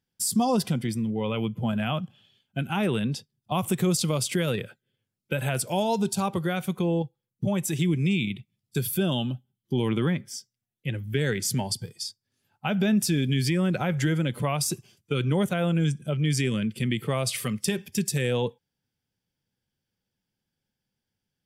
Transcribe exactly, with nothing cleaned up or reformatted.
smallest countries in the world, I would point out, an island off the coast of Australia that has all the topographical points that he would need to film The Lord of the Rings in a very small space. I've been to New Zealand. I've driven across the North Island of New Zealand, can be crossed from tip to tail